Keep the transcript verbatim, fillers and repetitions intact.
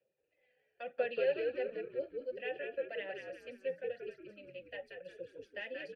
El període interromput podrà recuperar-se sempre que les disponibilitats pressupostàries